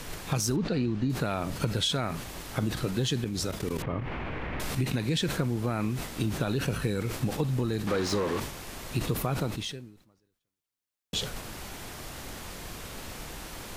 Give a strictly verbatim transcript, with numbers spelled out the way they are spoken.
הזהות היהודית החדשה, המתחדשת במזרח אירופה, מתנגשת כמובן עם תהליך אחר מאוד בולט באזור, היא תופעת האנטישמיות.